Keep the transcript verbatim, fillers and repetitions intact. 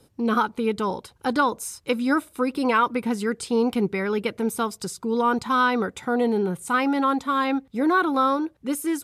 not the adult. Adults, if you're freaking out because your teen can barely get themselves to school on time or turn in an assignment on time, you're not alone. This is